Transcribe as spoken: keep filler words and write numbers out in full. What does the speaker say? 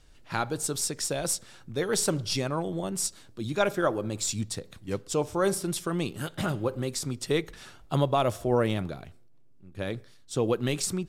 habits of success. There are some general ones, but you got to figure out what makes you tick. Yep. So for instance, for me, what makes me tick, I'm about a four a.m. guy. Okay. So what makes me